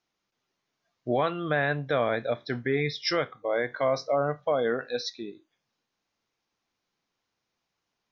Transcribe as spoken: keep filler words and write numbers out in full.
One man died after being struck by a cast-iron fire escape.